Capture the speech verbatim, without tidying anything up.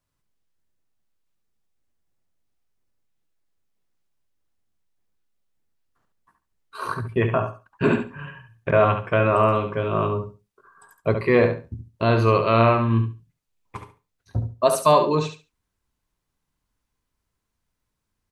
Ja. Ja, keine Ahnung, keine Ahnung. Okay, also, ähm, was war ursprünglich,